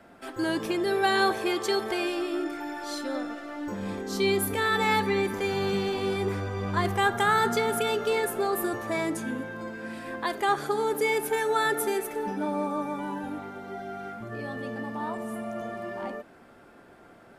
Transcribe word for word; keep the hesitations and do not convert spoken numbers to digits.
Looking around here, you think, sure, she's got everything. I've got gadgets and gizmos aplenty. I've got who's it and what's it galore.